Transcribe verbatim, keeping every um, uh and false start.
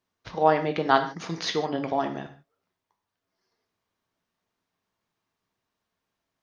Räume genannten Funktionenräume.